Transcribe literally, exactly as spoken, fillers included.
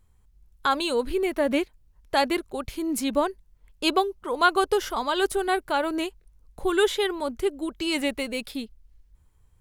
আমি অভিনেতাদের তাদের কঠিন জীবন এবং ক্রমাগত সমালোচনার কারণে খোলসের মধ্যে গুটিয়ে যেতে দেখি।